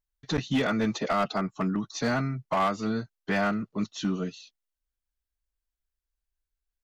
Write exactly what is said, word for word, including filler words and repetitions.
hier an den Theatern von Luzern, Basel, Bern und Zürich.